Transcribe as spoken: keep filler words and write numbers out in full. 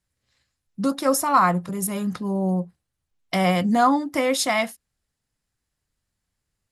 do que o salário. Por exemplo, é, não ter chefe.